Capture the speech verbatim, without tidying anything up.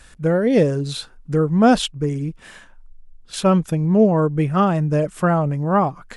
there is, there must be something more behind that frowning rock.